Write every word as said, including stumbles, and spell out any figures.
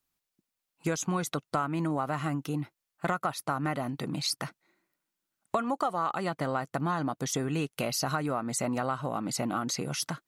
Jos muistuttaa minua vähänkin, rakastaa mädäntymistä. On mukavaa ajatella, että maailma pysyy liikkeessä hajoamisen ja lahoamisen ansiosta.